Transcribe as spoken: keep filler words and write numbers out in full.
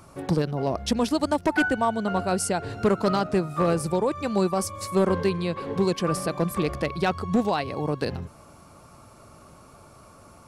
вплинуло? Чи, можливо, навпаки, ти маму намагався переконати в зворотньому, і у вас в родині були через це конфлікти, як буває у родинах?